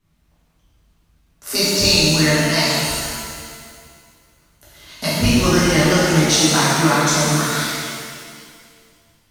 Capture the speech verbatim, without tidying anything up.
fifteen wearing a mask. And people in there looking at you like you out your mind.